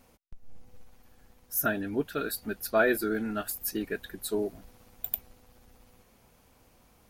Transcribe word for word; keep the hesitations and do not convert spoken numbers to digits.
Seine Mutter ist mit zwei Söhnen nach Szeged gezogen.